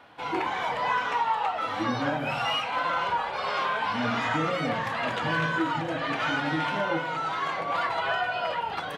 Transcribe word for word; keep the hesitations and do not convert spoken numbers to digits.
That's good. A twenty-three ten. It's ready to go.